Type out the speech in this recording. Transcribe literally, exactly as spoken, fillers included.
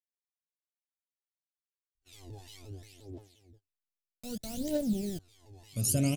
بس انا